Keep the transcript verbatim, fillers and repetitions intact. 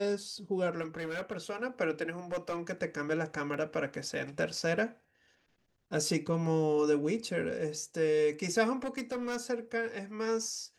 jugarlo en primera persona, pero tienes un botón que te cambia la cámara para que sea en tercera. Así como The Witcher. Este, quizás un poquito más cerca, es más